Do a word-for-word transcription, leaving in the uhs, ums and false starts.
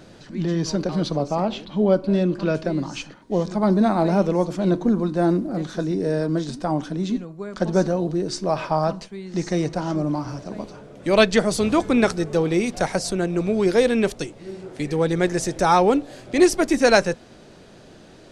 لسنة ألفين وسبعة عشر هو اثنين فاصلة ثلاثة من عشرة. وطبعا بناء على هذا الوضع فإن كل بلدان الخليج مجلس التعاون الخليجي قد بدأوا بإصلاحات لكي يتعاملوا مع هذا الوضع. يرجح صندوق النقد الدولي تحسن النمو غير النفطي في دول مجلس التعاون بنسبة ثلاثة